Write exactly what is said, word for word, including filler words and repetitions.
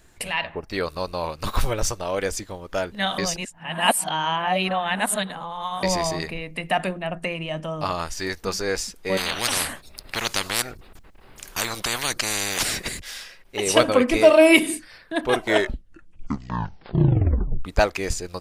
Claro. Curtidos, no, no, no como la zanahoria así como tal. No, Es, buenísimo. Anazo, ay, no, anazo sí, sí, no, sí. que te tape una arteria todo. Ah, sí, entonces, eh, bueno, pero también hay un tema que, eh, bueno, ¿Por qué te que, reís? porque vital que es, eh, no,